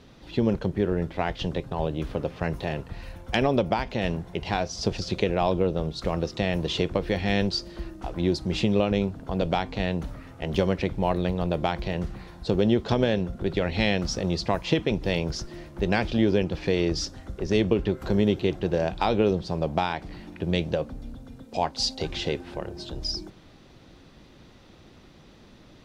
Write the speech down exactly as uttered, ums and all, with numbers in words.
human-computer interaction technology for the front end. And on the back end, it has sophisticated algorithms to understand the shape of your hands. Uh, we use machine learning on the back end and geometric modeling on the back end. So when you come in with your hands and you start shaping things, the natural user interface is able to communicate to the algorithms on the back to make the parts take shape, for instance.